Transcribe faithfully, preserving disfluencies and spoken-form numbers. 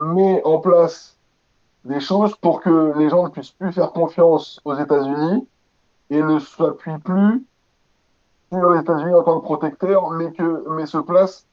met en place des choses pour que les gens ne puissent plus faire confiance aux États-Unis et ne s'appuient plus sur les États-Unis en tant que protecteur, mais, que, mais se place